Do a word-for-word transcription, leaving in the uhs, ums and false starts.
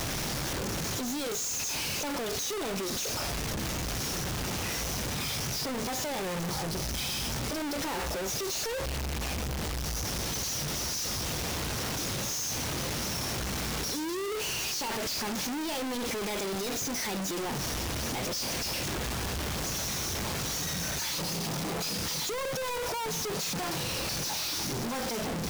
Есть такой киновичок. Он постоянно выходит. Прям такая кофточка. И шапочка. Ну, я ими когда-то в детстве ходила. Это шапочка. Теплая кофточка. Вот это.